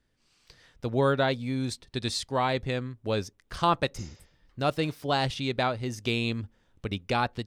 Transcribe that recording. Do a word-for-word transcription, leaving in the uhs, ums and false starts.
The word I used to describe him was competent. Nothing flashy about his game, but he got the